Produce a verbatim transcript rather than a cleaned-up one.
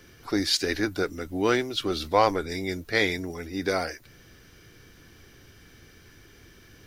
Police stated that McWilliams was vomiting in pain when he died.